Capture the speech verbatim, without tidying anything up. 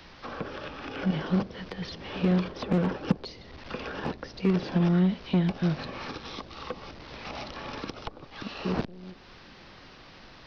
I hope that this video has relaxed, relaxed you somewhat and um,